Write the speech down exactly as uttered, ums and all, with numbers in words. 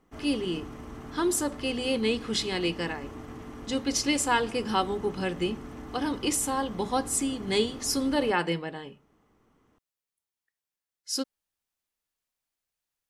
के लिए, हम सब के लिए नई खुशियाँ लेकर आए, जो पिछले साल के घावों को भर दें और हम इस साल बहुत सी नई सुंदर यादें बनाएं।